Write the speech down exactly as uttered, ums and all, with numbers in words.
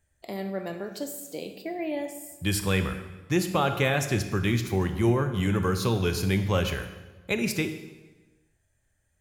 And remember to stay curious. Disclaimer. This podcast is produced for your universal listening pleasure. Any state...